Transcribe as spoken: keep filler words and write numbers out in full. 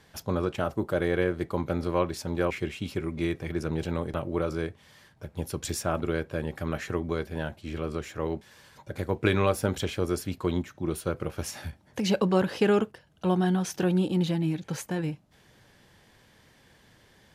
aspoň na začátku kariéry vykompenzoval, když jsem dělal širší chirurgii, tehdy zaměřenou i na úrazy, tak něco přisádrujete, někam našroubujete nějaký železošroub. Tak jako plynule jsem přešel ze svých koníčků do své profese. Takže obor chirurg lomeno strojní inženýr, to jste vy.